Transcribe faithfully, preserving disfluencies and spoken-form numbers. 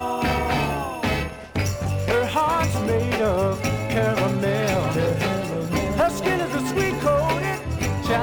Her heart's made of caramel. Her skin is a sweet coated